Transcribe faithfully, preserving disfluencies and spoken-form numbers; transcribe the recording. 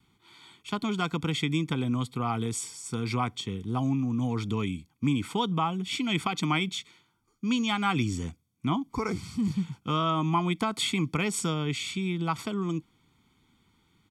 Și atunci dacă președintele nostru a ales să joace la unu nouăzeci și doi mini-fotbal și noi facem aici mini-analize, nu? Corect. M-am uitat și în presă și la felul în